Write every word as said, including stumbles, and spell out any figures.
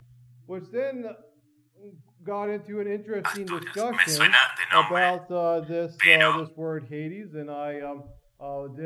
Which then got into an interesting discussion about uh, this uh, this word Hades, and I um uh, did